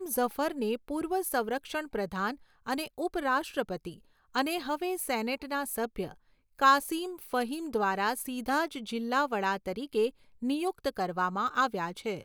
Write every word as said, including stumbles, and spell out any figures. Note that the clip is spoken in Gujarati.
ઝફરને પૂર્વ સંરક્ષણ પ્રધાન અને ઉપરાષ્ટ્રપતિ અને હવે સેનેટના સભ્ય કાસિમ ફહીમ દ્વારા સીધા જ જિલ્લા વડા તરીકે નિયુક્ત કરવામાં આવ્યા છે.